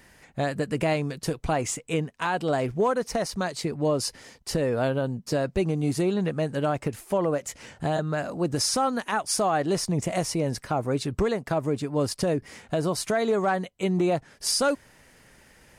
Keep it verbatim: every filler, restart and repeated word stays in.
uh, that the game took place in Adelaide. What a test match it was too. And, and uh, being in New Zealand, it meant that I could follow it um, with the sun outside, listening to S E N's coverage. Brilliant coverage it was too, as Australia ran India so